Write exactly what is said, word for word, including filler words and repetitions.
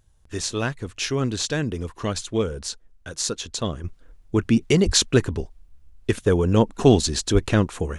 This lack of true understanding of Christ's words at such a time would be inexplicable if there were not causes to account for it.